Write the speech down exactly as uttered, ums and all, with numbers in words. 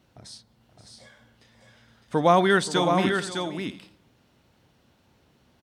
us. us. For while we are still, while weak, we are still weak,